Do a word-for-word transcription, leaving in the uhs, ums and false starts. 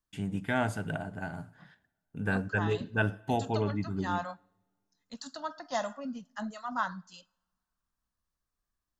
vicini di casa, da da da dalle Okay, dal è tutto popolo di molto dove vivo. chiaro. È tutto molto chiaro, quindi andiamo avanti.